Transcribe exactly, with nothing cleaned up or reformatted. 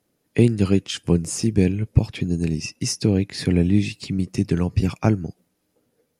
Heinrich von Sybel porte une analyse historique sur la légitimité de l'Empire allemand.